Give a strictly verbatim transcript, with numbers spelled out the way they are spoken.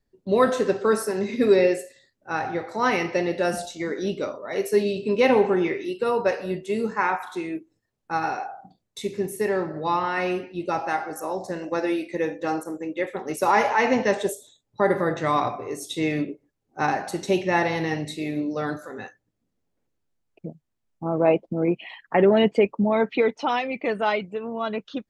more to the person who is uh, your client than it does to your ego, right? So you can get over your ego, but you do have to uh, to consider why you got that result and whether you could have done something differently. So I, I think that's just part of our job, is to uh, to take that in and to learn from it. Okay. All right, Marie. I don't want to take more of your time because I do want to keep